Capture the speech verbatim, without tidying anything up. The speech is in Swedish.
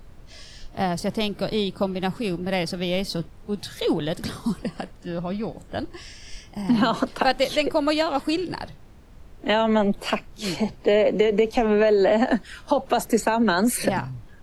Så jag tänker i kombination med det så vi är så otroligt glada att du har gjort den. Ja, tack. För att det, den kommer att göra skillnad. Ja, men tack. Det, det, det kan vi väl hoppas tillsammans. Ja.